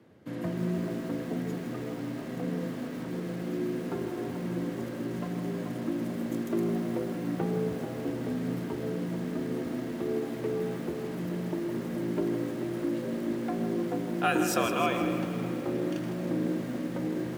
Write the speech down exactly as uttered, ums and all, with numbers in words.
Oh, this is so annoying.